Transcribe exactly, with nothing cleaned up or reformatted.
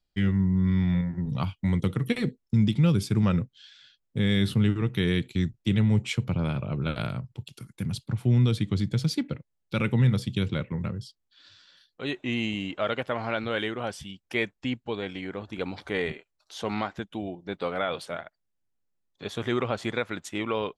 mm, ah, un montón. Creo que Indigno de ser humano. Eh, es un libro que, que tiene mucho para dar. Habla un poquito de temas profundos y cositas así, pero te recomiendo si quieres leerlo una vez. Oye, y ahora que estamos hablando de libros así, ¿qué tipo de libros, digamos que son más de tu, de tu agrado? O sea, esos libros así reflexivos,